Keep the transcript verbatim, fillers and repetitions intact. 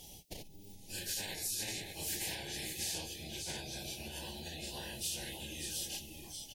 The exact shape of the cavity is self-independent on how many lamps are used.